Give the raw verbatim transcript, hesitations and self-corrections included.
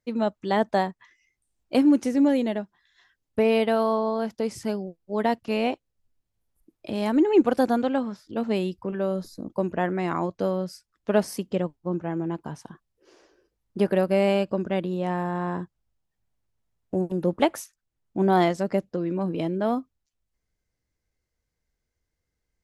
muchísima plata, es muchísimo dinero, pero estoy segura que eh, a mí no me importa tanto los, los vehículos, comprarme autos, pero sí quiero comprarme una casa. Yo creo que compraría un dúplex, uno de esos que estuvimos viendo.